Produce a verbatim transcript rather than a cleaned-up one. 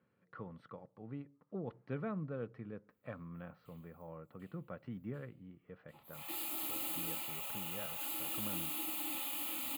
kunskap. Och vi återvänder till ett ämne som vi har tagit upp här tidigare i effekten. G D P R. Välkommen